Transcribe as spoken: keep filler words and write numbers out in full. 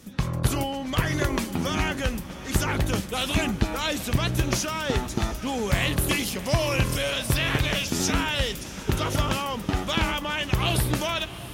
Zu meinem Wagen. Ich sagte, da drin, da ist Wattenscheid. Du hältst dich wohl für sehr gescheit. Kofferraum war mein Außenborder.